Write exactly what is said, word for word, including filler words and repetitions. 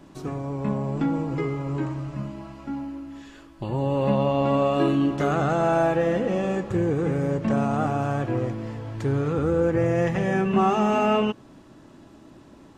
Ontare kutare ture mam